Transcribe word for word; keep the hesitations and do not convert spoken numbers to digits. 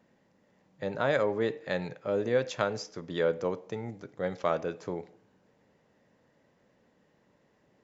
and I await an earlier chance to be a doting grandfather too